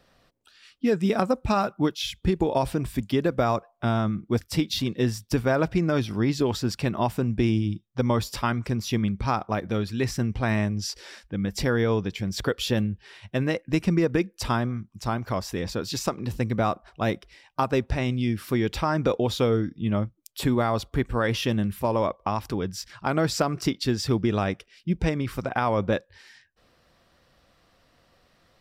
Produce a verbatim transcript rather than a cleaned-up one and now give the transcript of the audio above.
Yeah, the other part which people often forget about um, with teaching is developing those resources can often be the most time-consuming part, like those lesson plans, the material, the transcription, and that, there can be a big time time cost there. So it's just something to think about, like, are they paying you for your time, but also, you know, two hours preparation and follow-up afterwards? I know some teachers who'll be like, you pay me for the hour, but